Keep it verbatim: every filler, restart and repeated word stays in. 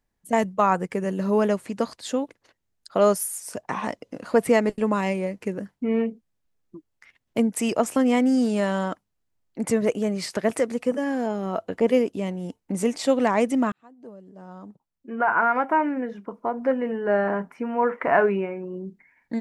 نساعد بعض كده، اللي هو لو في ضغط شغل خلاص ح- اخواتي يعملوا معايا كده. مم. انتي اصلا يعني آه، انتي مت- يعني اشتغلتي قبل كده غير يعني نزلت شغل عادي مع حد ولا؟ لا انا مثلا مش بفضل التيم وورك قوي يعني.